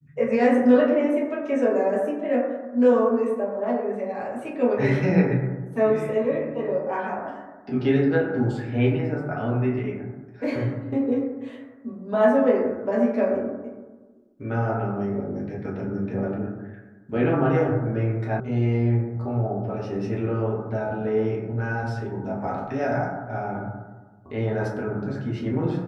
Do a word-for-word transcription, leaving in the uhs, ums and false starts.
Eh, fíjate, no lo quería decir porque sonaba así, pero no, no está mal. O sea, sí, como que Sound Center, pero ajá. Tú quieres ver tus genes hasta dónde llegan. Más o menos, básicamente. No, no, no, igualmente, totalmente válido. Bueno, María, me encanta, eh, como por así decirlo, darle una segunda parte a, a eh, las preguntas que hicimos.